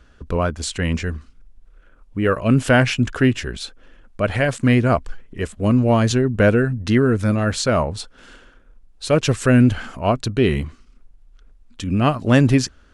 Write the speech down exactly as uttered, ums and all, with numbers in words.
replied the stranger. "We are unfashioned creatures, but half made up, if one wiser, better, dearer than ourselves. Such a friend ought to be. Do not lend his